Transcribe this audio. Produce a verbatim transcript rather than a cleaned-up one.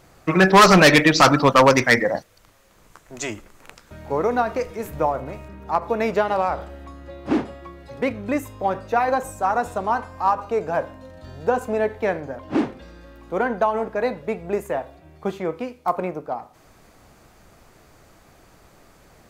उनके लिए थोड़ा सा नेगेटिव साबित होता हुआ दिखाई दे रहा है। जी, कोरोना के इस दौर में आपको नहीं जाना बाहर, बिग ब्लिस पहुंचाएगा सारा सामान आपके घर दस मिनट के अंदर। तुरंत डाउनलोड करें बिग ब्लिस ऐप, खुशियों की अपनी दुकान।